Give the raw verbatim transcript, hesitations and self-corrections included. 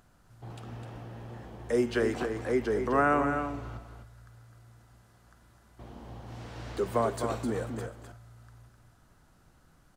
A J, A J Brown, Devonta Smith.